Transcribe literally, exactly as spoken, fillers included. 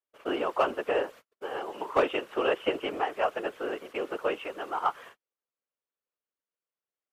是有关这个呃我们汇选除了现金买票，这个是一定是汇选的嘛哈。